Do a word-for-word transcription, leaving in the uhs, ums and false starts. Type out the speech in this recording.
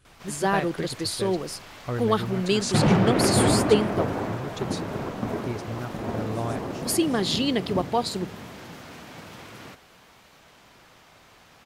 Usar outras pessoas com argumentos que não se sustentam. Você imagina que o apóstolo